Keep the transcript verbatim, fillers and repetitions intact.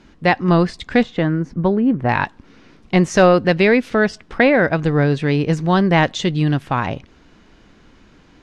that most Christians believe that. And so the very first prayer of the Rosary is one that should unify.